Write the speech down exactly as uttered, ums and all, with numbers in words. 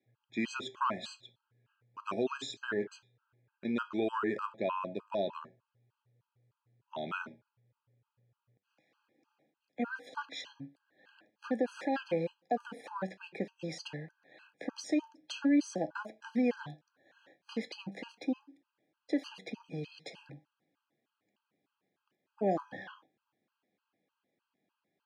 Jesus Christ, with the Holy Spirit, in the glory of God the Father. Amen. A reflection for the Friday of the fourth week of Easter from Saint Teresa of Avila, fifteen fifteen to fifteen eighty-two. Well now,